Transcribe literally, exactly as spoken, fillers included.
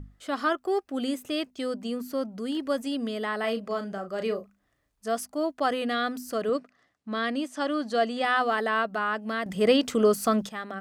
सहरको पुलिसले त्यो दिउँसो दुई बजी मेलालाई बन्द गऱ्यो, जसको परिणामस्वरूप मानिसहरू जलियावाला बागमा धेरै ठुलो सङ्ख्यामा